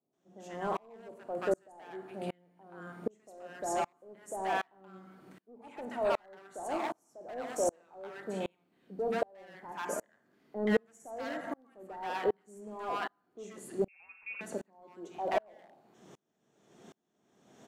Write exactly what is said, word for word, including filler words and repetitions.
And all of the places that we can um, do for ourselves is that um, we have to empower ourselves, but also our team to build better and faster. And the starting point for that is not just technology at all.